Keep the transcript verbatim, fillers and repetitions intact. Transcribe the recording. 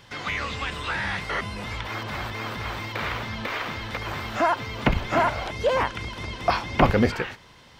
The wheels went flat! Ha! Ha! Yeah! Oh, fuck, I missed it.